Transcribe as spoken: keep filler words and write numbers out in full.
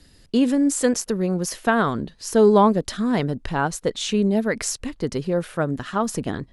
Even since the ring was found, so long a time had passed that she never expected to hear from the house again.